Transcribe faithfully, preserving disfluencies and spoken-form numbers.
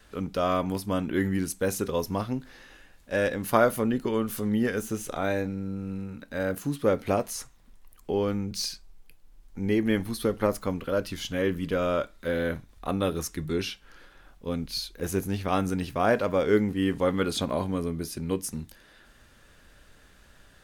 Und da muss man irgendwie das Beste draus machen. Äh, im Fall von Nico und von mir ist es ein äh, Fußballplatz. Und neben dem Fußballplatz kommt relativ schnell wieder äh, anderes Gebüsch. Und es ist jetzt nicht wahnsinnig weit, aber irgendwie wollen wir das schon auch immer so ein bisschen nutzen.